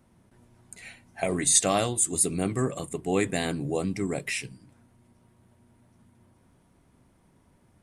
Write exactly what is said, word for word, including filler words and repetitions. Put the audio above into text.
Harry Styles was a member of the boy band One Direction.